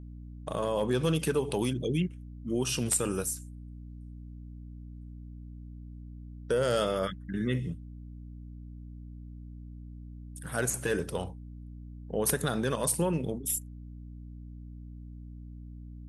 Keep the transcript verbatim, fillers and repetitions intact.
آه، ابيضاني كده وطويل قوي، ووشه مثلث. ده نجم. حارس تالت اه. هو ساكن عندنا اصلا وبص.